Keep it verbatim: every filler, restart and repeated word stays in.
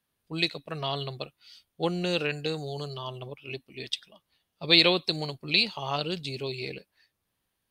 புள்ளிக்கு அப்புறம் நாலு நம்பர் ஒன்று ரெண்டு மூணு நாலு நம்பர் சொல்லி புள்ளி வச்சுக்கலாம். அப்போ இருபத்தி மூணு புள்ளி ஆறு ஜீரோ ஏழு